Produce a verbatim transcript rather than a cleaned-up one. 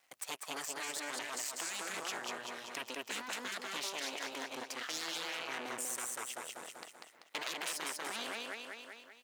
Take listeners on a historic journey through the unconventional history of the entire women's suffrage movement. In episode three,